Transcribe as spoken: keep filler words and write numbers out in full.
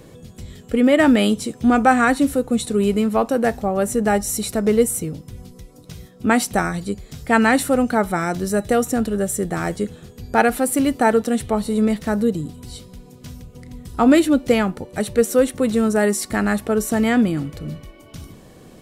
Primeiramente, uma barragem foi construída em volta da qual a cidade se estabeleceu. Mais tarde, canais foram cavados até o centro da cidade para facilitar o transporte de mercadorias. Ao mesmo tempo, as pessoas podiam usar esses canais para o saneamento.